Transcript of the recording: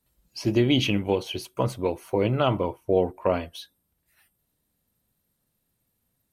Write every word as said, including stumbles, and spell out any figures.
The division was responsible for a number of war crimes.